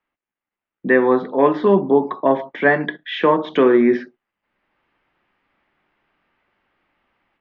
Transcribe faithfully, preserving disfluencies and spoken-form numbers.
There was also a book of Trent short stories.